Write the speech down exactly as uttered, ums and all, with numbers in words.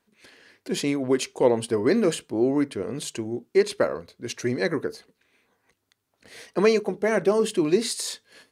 to see which columns the window spool returns to its parent, the stream aggregate. And when you compare those two lists,